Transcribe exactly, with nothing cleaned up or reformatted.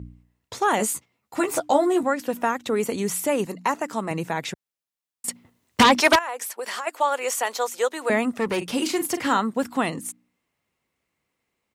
Plus, Quince only works with factories that use safe and ethical manufacturing. Pack your bags with high-quality essentials you'll be wearing for vacations to come with Quince.